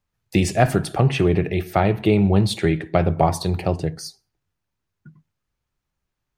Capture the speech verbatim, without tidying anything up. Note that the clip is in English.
These efforts punctuated a five-game win streak by the Boston Celtics.